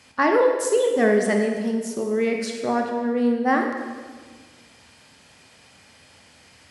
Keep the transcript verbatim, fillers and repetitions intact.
I don't see there is anything so very extraordinary in that.